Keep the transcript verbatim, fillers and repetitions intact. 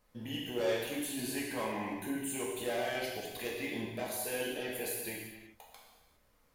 B peut être utilisé comme culture piège pour traiter une parcelle infestée.